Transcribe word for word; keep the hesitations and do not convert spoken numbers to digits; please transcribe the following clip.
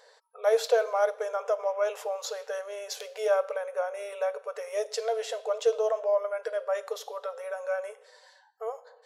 Life style మారిపోయింది. అంతా mobile phones అయితేమి, స్విగ్గీ యాప్లని కానీ, లేకపోతే ఏ చిన్న విషయం కొంచెం దూరం పోవాలని వెంటనే బైక్ స్కూటర్ తీయడం కానీ,